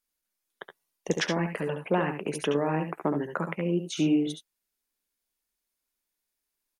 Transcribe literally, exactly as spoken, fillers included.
The tricolour flag is derived from the cockades used